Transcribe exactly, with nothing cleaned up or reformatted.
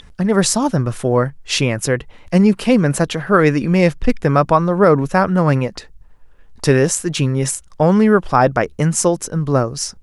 "I never saw them before," she answered, "and you came in such a hurry that you may have picked them up on the road without knowing it." To this the genius only replied by insults and blows.